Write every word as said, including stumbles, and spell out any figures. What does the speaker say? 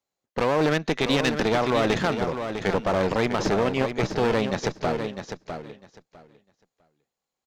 Probablemente querían entregarlo a Alejandro, pero para el rey macedonio esto era inaceptable.